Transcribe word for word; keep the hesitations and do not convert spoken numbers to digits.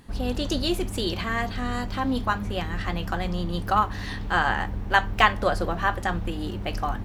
โอเคจริงๆยี่สิบสี่ถ้าถ้าถ้ามีความเสี่ยงอะค่ะในกรณีนี้ก็รับการตรวจสุขภาพประจำปีไปก่อน